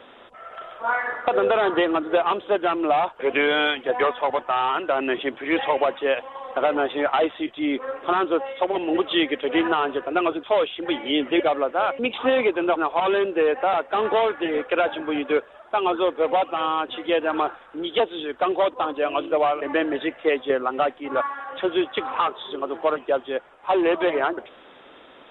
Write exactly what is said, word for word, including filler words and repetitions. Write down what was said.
단단한 쟁한데 암스테르담라 그들 이제 별 소바다 안다는 시 비주 소바체 나가는 시 아이씨티 프랑스 소바 문구지게 되겠나 이제 단단 가서 더 신부 이 대가블라다 믹스하게 된다는 홀랜드다 강골데 그라침부이도 당가서 배바다 지게다마 니게스 강고 당제 가서와 레벨 매직케제 랑가기라 처주 직학 가서 걸어 잡제 할 레벨이 안